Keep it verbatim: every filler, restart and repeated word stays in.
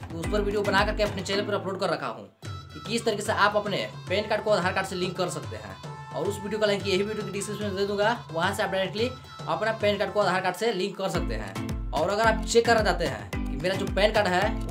तो उस पर वीडियो बना करके अपने चैनल पर अपलोड कर रखा हूँ कि किस तरीके से आप अपने पैन कार्ड को आधार कार्ड से लिंक कर सकते हैं। और उस वीडियो का लिंक यही वीडियो की डिस्क्रिप्शन में दे दूंगा, वहाँ से आप डायरेक्टली अपना पैन कार्ड को आधार कार्ड से लिंक कर सकते हैं। और अगर आप चेक करना चाहते हैं कि मेरा जो पैन कार्ड है